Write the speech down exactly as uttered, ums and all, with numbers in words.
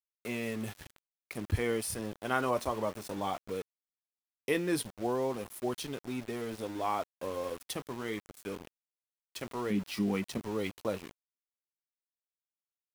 in comparison, and I know I talk about this a lot, but in this world, unfortunately, there is a lot of temporary fulfillment, temporary joy, temporary pleasure.